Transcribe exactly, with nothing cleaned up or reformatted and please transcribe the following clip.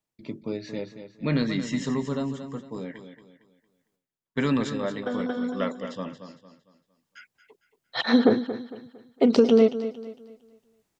¿Qué puede ser? Bueno, sí, si solo fuera un superpoder, pero no se vale poder controlar personas. Entonces leer.